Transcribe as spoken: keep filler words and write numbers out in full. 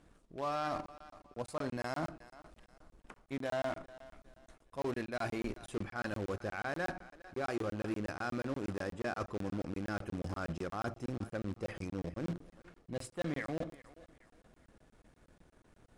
ووصلنا إلى قول الله سبحانه وتعالى: يا أيها الذين آمنوا إذا جاءكم المؤمنات مهاجرات فامتحنوهن. نستمع